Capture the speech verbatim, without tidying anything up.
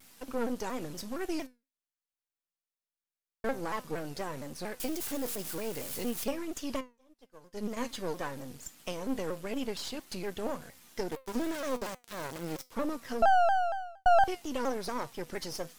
Lab-grown diamonds worthy of lab-grown diamonds are independently graded and guaranteed identical to natural diamonds, and they're ready to ship to your door. Go to Blue Nile dot com and use promo code fifty dollars off your purchase of